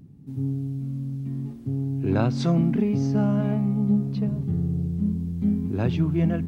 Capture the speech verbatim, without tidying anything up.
La sonrisa ancha, la lluvia en el